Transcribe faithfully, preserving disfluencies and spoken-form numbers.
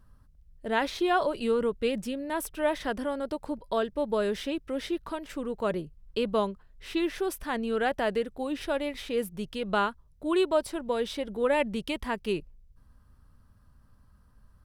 Russia ও ইউরোপে জিমন্যাস্টরা সাধারণত খুব অল্প বয়সেই প্রশিক্ষণ শুরু করে এবং শীর্ষস্থানীয়রা তাদের কৈশোরের শেষ দিকে বা কুড়ি বছর বয়সের গোড়ার দিকে থাকে।